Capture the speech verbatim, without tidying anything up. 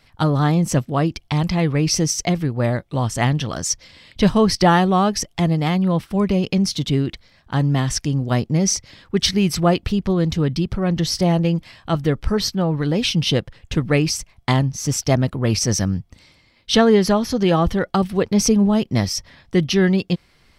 Alliance of White Anti-Racists Everywhere, Los Angeles, to host dialogues and an annual four-day institute, Unmasking Whiteness, which leads white people into a deeper understanding of their personal relationship to race and systemic racism. Shelley is also the author of Witnessing Whiteness, The Journey in